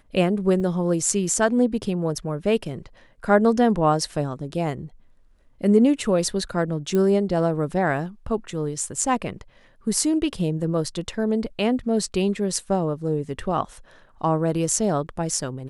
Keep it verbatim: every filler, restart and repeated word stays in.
And when the Holy See suddenly became once more vacant, Cardinal d'Amboise failed again. And the new choice was Cardinal Julian della Rovera, Pope Julius the Second, who soon became the most determined and most dangerous foe of Louis the Twelfth, already assailed by so many